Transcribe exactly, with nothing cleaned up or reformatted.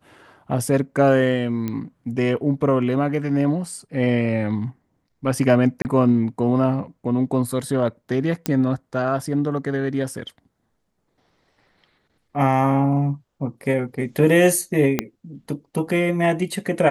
acerca de, mm, de un problema que tenemos, eh, básicamente con, con una, con un consorcio de bacterias que no está haciendo lo que debería hacer. Ah, ok, ok. Tú eres, eh, tú, tú que me has dicho que